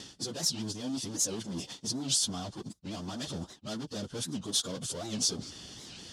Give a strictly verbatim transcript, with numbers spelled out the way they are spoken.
So basically, was the only thing that saved me. His amused smile put me on my mettle, and I ripped out a perfectly good scholar before I answered.